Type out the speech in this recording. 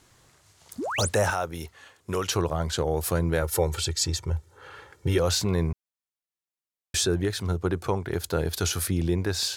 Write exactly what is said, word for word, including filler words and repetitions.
Og der har vi nul tolerance over for enhver form for sexisme. Vi er også sådan en virksomhed på det punkt efter, efter Sofie Lindes